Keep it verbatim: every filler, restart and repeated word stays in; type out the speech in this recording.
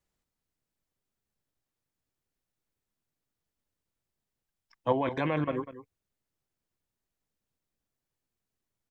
هو الجمل ملوش.